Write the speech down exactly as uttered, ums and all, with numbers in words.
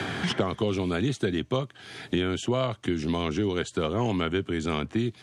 J'étais encore journaliste à l'époque, et un soir que je mangeais au restaurant, on m'avait présenté